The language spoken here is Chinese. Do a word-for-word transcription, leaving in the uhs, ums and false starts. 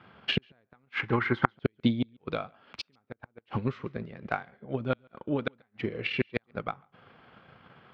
是在当时都是算最低流的，起码在它的成熟的年代，我的我的感觉是这样的吧。